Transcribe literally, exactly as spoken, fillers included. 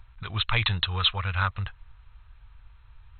It was patent to us what had happened.